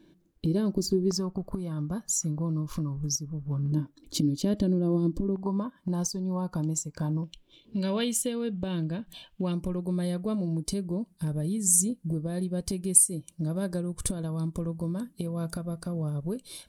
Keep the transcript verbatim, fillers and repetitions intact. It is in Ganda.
era nkusuubiza okukuyamba singa onoofuna obuzibu bwonna. Kino kyatanula Wampologoma n'asonyiwa akamese kano. Nga wayiseewo ebbanga, Wampologoma yagwa mu mutego abayizzi gwe baali bategese nga baagala okutwala Wampologoma ewa kabaka waabwe